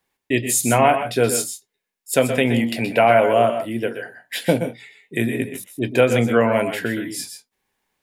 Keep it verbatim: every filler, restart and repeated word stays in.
it's not just something you can dial up either. it, it, it doesn't grow on trees.